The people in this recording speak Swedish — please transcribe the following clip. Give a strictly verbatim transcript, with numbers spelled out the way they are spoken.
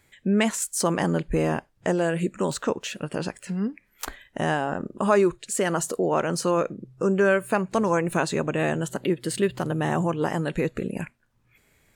mest som N L P eller hypnoscoach rättare sagt. Mm. Uh, har gjort senaste åren, så under femton år ungefär så jobbade jag nästan uteslutande med att hålla N L P-utbildningar.